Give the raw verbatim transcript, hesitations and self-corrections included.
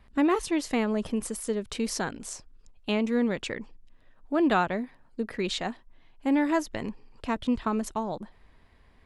My master's family consisted of two sons, Andrew and Richard, one daughter, Lucretia, and her husband, Captain Thomas Auld.